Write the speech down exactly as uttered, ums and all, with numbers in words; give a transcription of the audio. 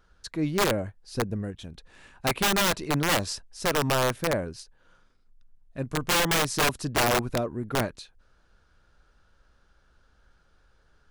a year, said the merchant. I cannot, in less, settle my affairs, and prepare myself to die without regret.